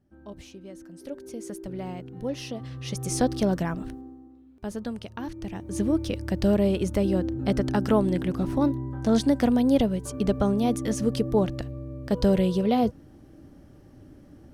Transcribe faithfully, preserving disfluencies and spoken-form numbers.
Общий вес конструкции составляет больше шестисот килограммов. По задумке автора, звуки, которые издает этот огромный глюкофон, должны гармонировать и дополнять звуки порта, которые являются